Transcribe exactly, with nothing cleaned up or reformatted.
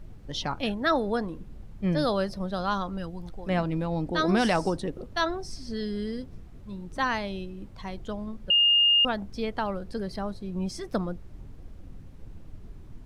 的 shock。哎、欸，那我问你，嗯、这个我从小到大没有问过。没有，你没有问过，我没有聊过这个。当时你在台中的突然接到了这个消息，你是怎么